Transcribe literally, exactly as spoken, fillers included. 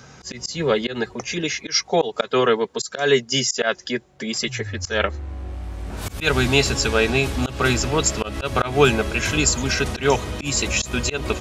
тридцати военных училищ и школ, которые выпускали десятки тысяч офицеров. В первые месяцы войны на производство добровольно пришли свыше трех тысяч студентов